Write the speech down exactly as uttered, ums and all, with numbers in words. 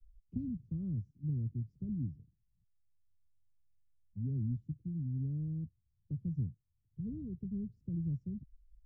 Quem faz não é quem fiscaliza. E é isso que o Lula está fazendo. Eu estou fazendo fiscalização